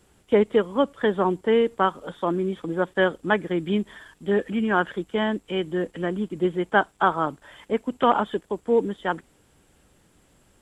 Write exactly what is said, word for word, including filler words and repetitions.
qui a été représenté par son ministre des Affaires maghrébines de l'Union africaine et de la Ligue des États arabes. Écoutons à ce propos M. Abdel.